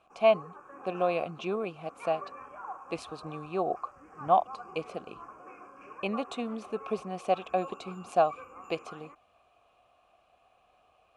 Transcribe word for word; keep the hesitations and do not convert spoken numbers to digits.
Ten, the lawyer and jury had said. This was New York, not Italy. In the Tombs, the prisoner said it over to himself bitterly.